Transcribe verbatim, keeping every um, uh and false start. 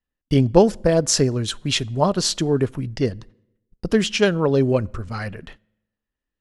Being both bad sailors, we should want a steward if we did, but there's generally one provided.